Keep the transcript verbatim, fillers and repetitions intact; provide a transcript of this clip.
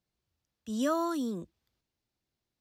美容院